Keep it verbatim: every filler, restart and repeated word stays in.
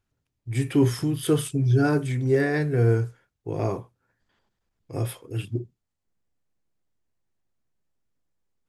Du tofu, sauce soja, du miel. euh, Waouh. Ah, fr- je-